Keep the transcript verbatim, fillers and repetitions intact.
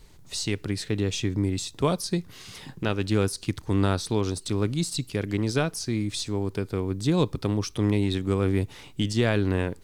все происходящие в мире ситуации. Надо делать скидку на сложности логистики, организации и всего вот этого вот дела, потому что у меня есть в голове идеальная